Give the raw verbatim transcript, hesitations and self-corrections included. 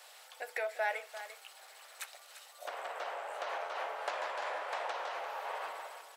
Let's go, fatty. Fatty.